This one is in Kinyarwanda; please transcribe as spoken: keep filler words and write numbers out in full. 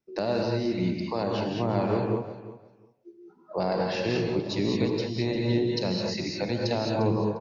utazi bitwaje intwaro barashe ku kibuga cy'indege cya gisirikare cya Ndorwa